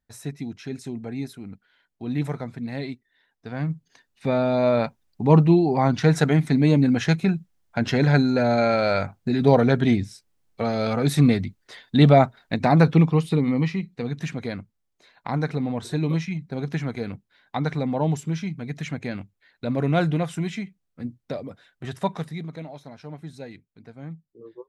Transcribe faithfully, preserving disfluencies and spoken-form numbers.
السيتي وتشيلسي والباريس وال- والليفر كان في النهائي. انت فاهم؟ ف وبرده هنشيل سبعين في المية من المشاكل، هنشيلها ل- للاداره اللي هي بريز، آه، رئيس النادي. ليه بقى؟ انت عندك توني كروس لما مشي انت ما جبتش مكانه، عندك لما مارسيلو بالظبط. مشي انت ما جبتش مكانه، عندك لما راموس مشي ما جبتش مكانه، لما رونالدو نفسه مشي انت مش هتفكر تجيب مكانه اصلا عشان ما فيش زيه. انت فاهم؟